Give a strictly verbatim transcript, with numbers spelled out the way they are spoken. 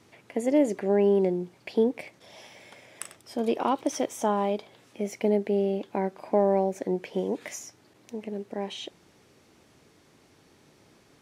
because it is green and pink. So the opposite side is going to be our corals and pinks. I'm going to brush